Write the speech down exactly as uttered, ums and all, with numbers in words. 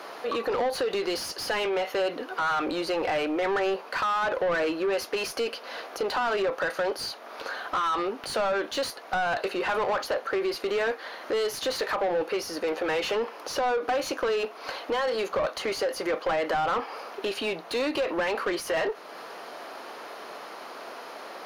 You can also do this same method um, using a memory card or a U S B stick. It's entirely your preference. Um, so just uh, if you haven't watched that previous video, there's just a couple more pieces of information. So basically, now that you've got two sets of your player data, if you do get rank reset,